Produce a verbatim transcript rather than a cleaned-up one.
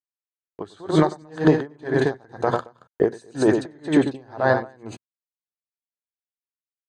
Өсвөр насны хэм тэрэг татах эрсдэл эцэгчүүдийн хараа